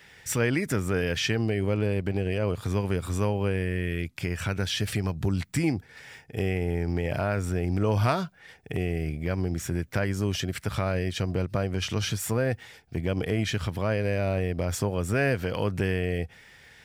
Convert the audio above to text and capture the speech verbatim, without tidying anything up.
ישראלית, אז השם יובל בן אריהו יחזור ויחזור כאחד השפים הבולטים מאז, אם לא ה, גם מסעדת טייזו שנפתחה שם ב-אלפיים ושלוש עשרה, וגם איי שחברה אליה בעשור הזה, ועוד